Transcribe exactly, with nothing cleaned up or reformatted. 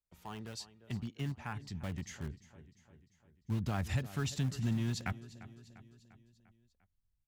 find us, and be impacted by the truth. We'll dive headfirst into the news.